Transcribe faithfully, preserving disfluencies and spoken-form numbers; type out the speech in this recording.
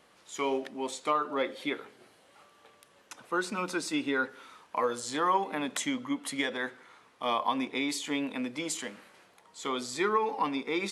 So we'll start right here. The first notes I see here are a zero and a two grouped together uh, on the A string and the D string. So a zero on the A